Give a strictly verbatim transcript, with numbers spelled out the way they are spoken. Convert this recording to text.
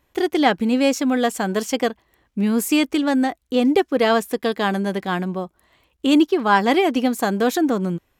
ചിത്രത്തിൽ അഭിനിവേശമുള്ള സന്ദർശകർ മ്യൂസിയത്തിൽ വന്ന് എൻറെ പുരാവസ്തുക്കൾ കാണുന്നത് കാണുമ്പോ എനിക്ക് വളരെയധികം സന്തോഷം തോന്നുന്നു.